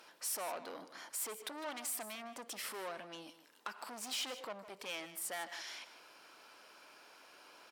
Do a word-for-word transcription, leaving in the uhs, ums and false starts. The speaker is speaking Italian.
sodo. Se tu onestamente ti formi, acquisisci le competenze